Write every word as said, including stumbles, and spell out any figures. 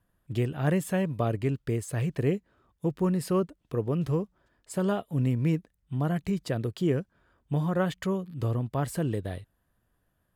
ᱜᱮᱞᱟᱨᱮᱥᱟᱭ ᱵᱟᱨᱜᱮᱞ ᱯᱮ ᱥᱟᱹᱦᱤᱛ ᱨᱮ ᱩᱯᱚᱱᱤᱥᱚᱫᱽ ᱯᱨᱚᱵᱚᱱᱫᱷᱚ ᱥᱟᱞᱟᱜ ᱩᱱᱤ ᱢᱤᱫ ᱢᱟᱨᱟᱴᱷᱤ ᱪᱟᱸᱫᱳᱠᱤᱭᱟᱹ ᱢᱚᱦᱟᱨᱟᱥᱴᱨᱚ ᱫᱷᱚᱨᱚᱢ ᱯᱟᱨᱥᱟᱞ ᱞᱮᱫᱟᱭ ᱾